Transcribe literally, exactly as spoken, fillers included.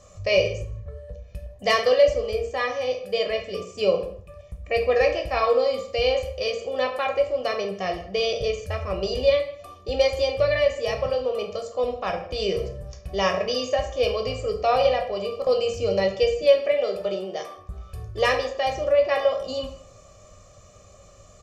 ustedes, dándoles un mensaje de reflexión. Recuerden que cada uno de ustedes es una parte fundamental de esta familia y me siento agradecida por los momentos compartidos, las risas que hemos disfrutado y el apoyo incondicional que siempre nos brinda. La amistad es un regalo infinito